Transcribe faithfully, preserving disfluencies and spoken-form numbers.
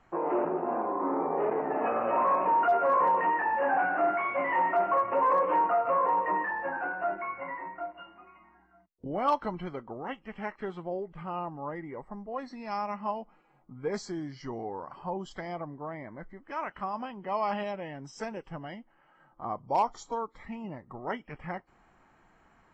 Welcome to the Great Detectives of Old Time Radio from Boise, Idaho. This is your host, Adam Graham. If you've got a comment, go ahead and send it to me. Uh, box thirteen at Great Detectives.